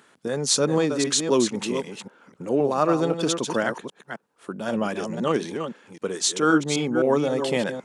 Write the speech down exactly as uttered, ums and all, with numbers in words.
Then suddenly the explosion came, no louder than a pistol crack, for dynamite isn't noisy, but it stirred me more than a cannon.